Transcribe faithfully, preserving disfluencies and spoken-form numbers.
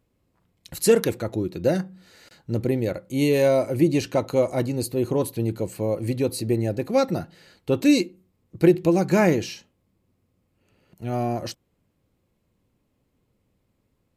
в церковь какую-то, да, например, и видишь, как один из твоих родственников ведет себя неадекватно, то ты предполагаешь, что